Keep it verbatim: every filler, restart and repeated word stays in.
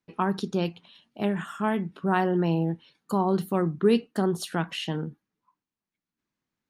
Architect Erhard Brielmaier called for brick construction.